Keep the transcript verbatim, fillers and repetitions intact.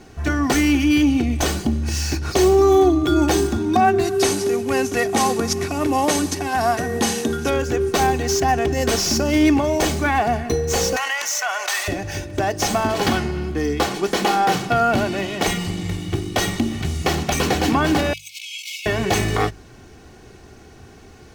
Ooh, Monday, Tuesday, Wednesday always come on time. Thursday, Friday, Saturday, the same old grind. Sunday, Sunday, that's my one day with my honey. Monday.